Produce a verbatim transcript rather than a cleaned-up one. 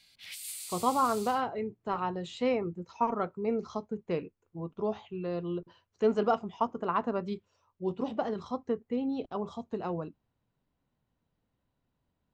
فطبعًا بقى أنت علشان تتحرّك من الخط التالت وتروح لل تنزل بقى في محطة العتبة دي، وتروح بقى للخط التاني أو الخط الأول.